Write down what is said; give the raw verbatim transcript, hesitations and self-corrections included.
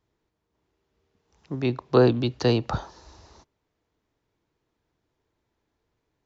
биг бейби тейп